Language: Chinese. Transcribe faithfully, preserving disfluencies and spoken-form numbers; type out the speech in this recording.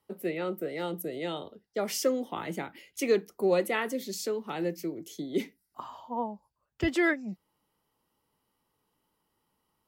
怎样怎样怎样，要升华一下，这个国家就是升华的主题。哦，这就是你